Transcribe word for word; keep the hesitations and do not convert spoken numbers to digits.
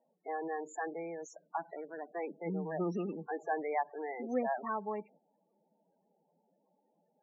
And then Sunday is our favorite, I think, Big Rich on Sunday afternoon. With so. Cowboy